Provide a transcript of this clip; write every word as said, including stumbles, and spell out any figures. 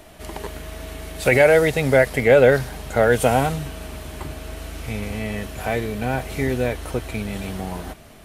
So I got everything back together. Car's on. And I do not hear that clicking anymore.